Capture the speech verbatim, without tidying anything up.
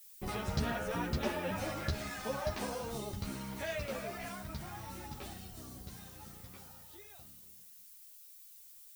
Just as I did. Oh, oh, hey.